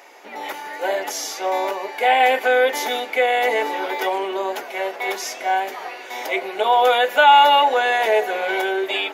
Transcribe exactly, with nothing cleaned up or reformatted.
Let's all gather together, don't look at the sky, ignore the weather, leave